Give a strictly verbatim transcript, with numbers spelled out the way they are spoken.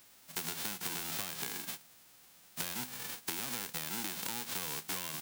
to the central incisors. Then, the other end is also drawn